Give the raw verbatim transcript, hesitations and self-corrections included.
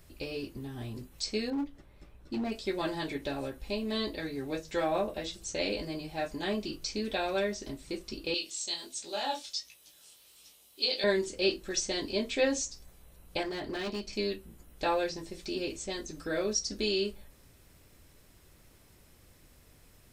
eight nine two. You make your one hundred dollar payment, or your withdrawal, I should say, and then you have ninety-two dollars and fifty-eight cents left. It earns eight percent interest, and that ninety-two dollars and fifty-eight cents grows to be